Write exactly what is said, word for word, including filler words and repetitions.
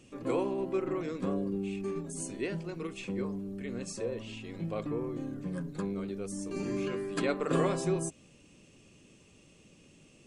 Добрую ночь светлым ручьем, приносящим покой, но не дослушав, я бросился